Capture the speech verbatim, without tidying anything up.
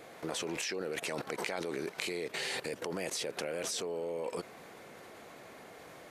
una soluzione, perché è un peccato che, che eh, Pomezia attraverso